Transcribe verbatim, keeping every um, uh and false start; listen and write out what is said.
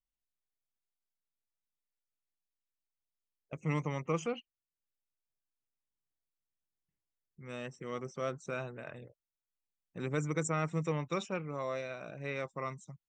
ألفين وتمنتاشر. ماشي، هو ده سؤال سهل. أيوة، اللي فاز بكأس العالم ألفين وتمنتاشر هو هي فرنسا.